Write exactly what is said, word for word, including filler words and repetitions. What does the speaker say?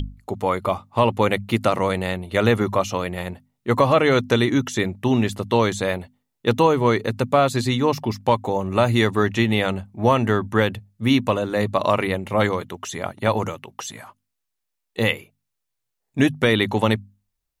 pikkupoika halpoine kitaroineen ja levykasoineen, joka harjoitteli yksin tunnista toiseen ja toivoi, että pääsisi joskus pakoon lähiö Virginian Wonder Bread viipaleleipäarjen rajoituksia ja odotuksia. Ei. Nyt peilikuvani